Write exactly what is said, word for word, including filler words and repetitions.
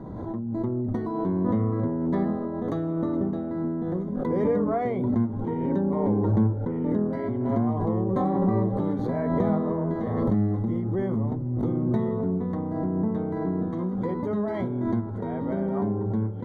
Let it rain, let it pour, let it rain all on Zagalo and Deep River. Let the rain drive right on.